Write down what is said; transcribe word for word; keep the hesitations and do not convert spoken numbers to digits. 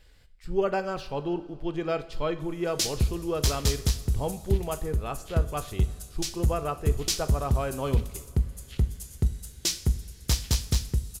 চুয়াডাঙ্গা সদর উপজেলার ছয়ঘরিয়া বর্ষলুয়া গ্রামের ধমপুল মাঠের রাস্তার পাশে শুক্রবার রাতে হত্যা করা হয় নয়নকে।